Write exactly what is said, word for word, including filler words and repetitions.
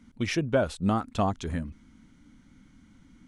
We should best not talk to him.